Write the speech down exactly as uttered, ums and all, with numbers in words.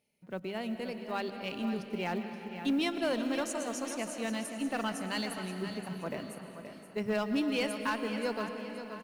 propiedad intelectual e industrial y miembro de numerosas asociaciones internacionales en lingüística forense. Desde dos mil diez ha atendido